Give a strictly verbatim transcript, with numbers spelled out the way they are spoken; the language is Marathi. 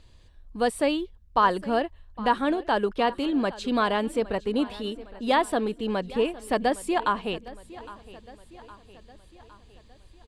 वसई, पालघर, डहाणू तालुक्यातील मच्छीमारांचे प्रतिनिधी या समितीमध्ये सदस्य आहेत.